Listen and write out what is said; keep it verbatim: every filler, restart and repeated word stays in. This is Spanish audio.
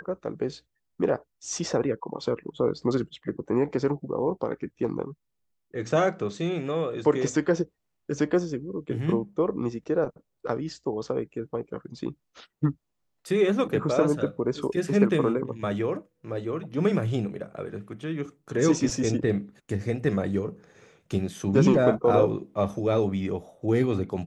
acá, tal vez, mira, sí sabría cómo hacerlo, ¿sabes? No sé si me explico, tenía que ser un jugador para que entiendan, Exacto, sí, no, es porque que... estoy casi, estoy casi seguro que el ujú. productor ni siquiera ha visto o sabe qué es Minecraft en sí. Sí, es lo Y que justamente pasa. por Es eso que es es el gente problema. mayor, mayor. Yo me imagino, mira, a ver, escuché, yo Sí, creo que sí, es sí, sí, gente, que es gente mayor que en su ya vida ha, cincuentona. ha jugado videojuegos de computadora